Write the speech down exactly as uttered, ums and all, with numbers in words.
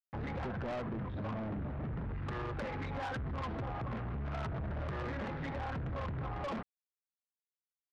the garbage man. Baby, gotta go.